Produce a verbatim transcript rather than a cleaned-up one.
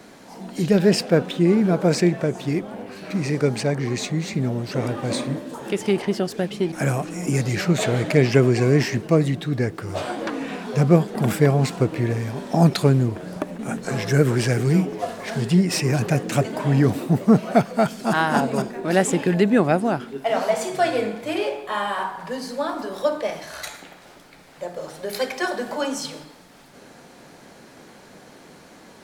Il avait ce papier, il m'a passé le papier. Puis c'est comme ça que j'ai su, sinon je n'aurais pas su. Qu'est-ce qui est écrit sur ce papier ? Alors, il y a des choses sur lesquelles, je dois vous avouer, je ne suis pas du tout d'accord. D'abord, conférence populaire, entre nous. Je dois vous avouer, je me dis, c'est un tas de trappe-couillons. Ah bon, voilà, c'est que le début, on va voir. Alors, la citoyenneté a besoin de repères, d'abord, de facteurs de cohésion.